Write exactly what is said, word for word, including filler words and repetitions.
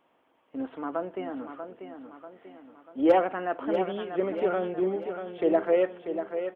Et nous sommes à vingt et un ans. Hier, dans l'après-midi, je me suis rendu chez la Khaïf, chez la Khaïf.